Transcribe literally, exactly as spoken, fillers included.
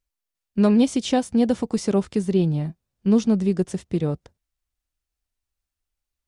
Но мне сейчас не до фокусировки зрения, нужно двигаться вперед.